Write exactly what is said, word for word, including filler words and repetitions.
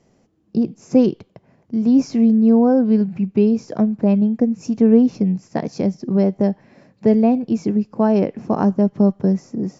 it said lease renewal will be based on planning considerations such as whether the land is required for other purposes